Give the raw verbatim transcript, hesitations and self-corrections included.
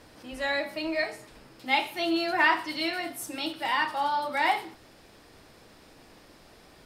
These are our fingers. Next thing you have to do is make the apple red.